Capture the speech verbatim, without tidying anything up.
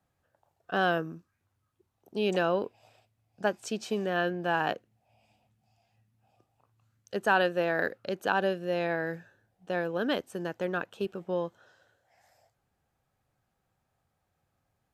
Um, you know, that's teaching them that it's out of their, it's out of their, their limits, and that they're not capable